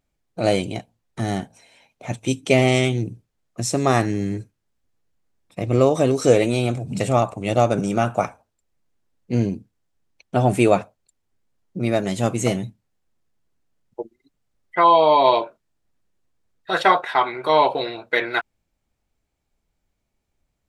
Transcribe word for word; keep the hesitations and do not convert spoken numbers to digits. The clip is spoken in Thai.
อะไรอย่างเงี้ยอ่าผัดพริกแกงมัสมั่นไข่พะโล้ไข่ลูกเขยอะไรเงี้ยผมจะชอบผมจะชอบแบบนี้มากกว่าอืมแล้วของฟิวอะมีแบบไหนชอบพิเศษไหมชอบถ้าชอบทำก็คงเป็น